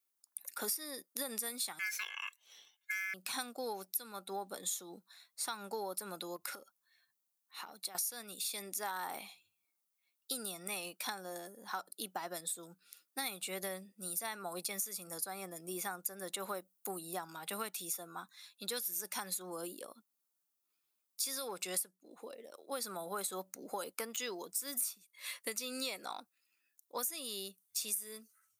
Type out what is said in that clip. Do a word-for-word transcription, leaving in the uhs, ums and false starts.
可是认真想，你看过这么多本书，上过这么多课，好，假设你现在一年内看了好一百本书，那你觉得你在某一件事情的专业能力上真的就会不一样吗？就会提升吗？你就只是看书而已哦。其实我觉得是不会的。为什么我会说不会？根据我自己的经验哦，我是以其实